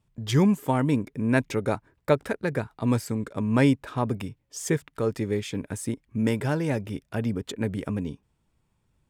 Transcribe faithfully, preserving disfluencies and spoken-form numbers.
ꯓꯨꯝ farming ꯅꯠꯇ꯭ꯔꯒ ꯀꯛꯊꯠꯂꯒ ꯑꯃꯁꯨꯡ ꯃꯩ ꯊꯥꯕꯒꯤ ꯁꯤꯐꯠ ꯀꯜꯇꯤꯚꯦꯁꯟ ꯑꯁꯤ ꯃꯦꯘꯥꯂꯌꯥꯒꯤ ꯑꯔꯤꯕ ꯆꯠꯅꯕꯤ ꯑꯃꯅꯤ꯫